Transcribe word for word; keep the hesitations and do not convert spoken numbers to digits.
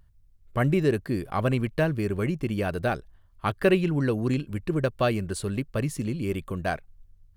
பண்டிதருக்கு அவனை விட்டால் வேறு வழி தெரியாததால் அக்கரையில் உள்ள ஊரில் விட்டுவிடப்பா என்று சொல்லிப் பரிசலில் ஏறிக்கொண்டார்.